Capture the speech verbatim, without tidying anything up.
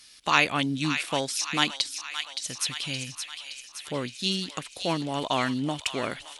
Fie on you, false knight, said Sir Kay, for ye of Cornwall are not worth